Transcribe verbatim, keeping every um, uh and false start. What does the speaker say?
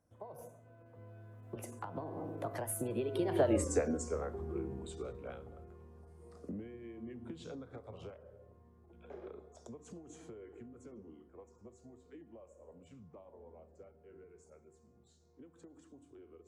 قلت اه بون دونك راه السميه ديالي كاينه في لا ليست تاع الناس اللي غيقدروا يموتوا هذا العام هذا. مي ما يمكنش انك ترجع تقدر تموت في كما تنقول لك راه تقدر تموت في اي بلاصه، راه ماشي بالضروره تاع ايفرست عاد تموت. الا كنت ممكن تموت في ايفرست